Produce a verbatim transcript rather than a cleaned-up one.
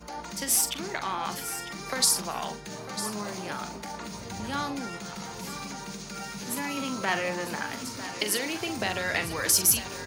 To start off, first of all, when we're young, young love. Is there anything better than that? Is there anything better and worse? You see,